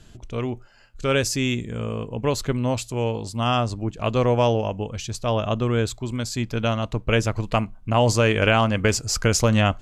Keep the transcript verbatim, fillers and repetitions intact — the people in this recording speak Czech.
ktorú, ktoré si obrovské množstvo z nás buď adorovalo, alebo ešte stále adoruje. Skúsme si teda na to prejsť, ako to tam naozaj reálne bez skreslenia